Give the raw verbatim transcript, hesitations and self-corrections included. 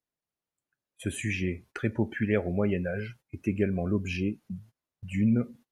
Ce sujet, très populaire au Moyen Âge, est également l'objet d'une